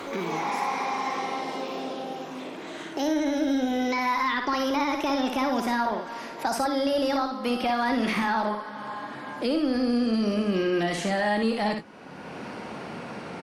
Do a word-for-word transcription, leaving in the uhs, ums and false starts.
إنا أعطيناك الكوثر فصل لربك وانحر إن شانئك